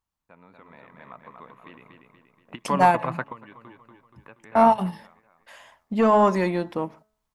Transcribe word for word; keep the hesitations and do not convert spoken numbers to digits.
Ese anuncio me, me mató todo el feeling. Tipo lo que Claro. pasa con YouTube. ¿Te has fijado? Ah, yo odio YouTube.